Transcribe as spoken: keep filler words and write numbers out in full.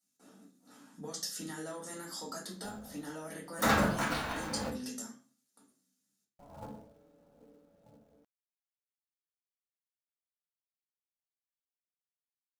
Bost final laurdenak jokatuta, finalaurrekoaren berrian txapelketa.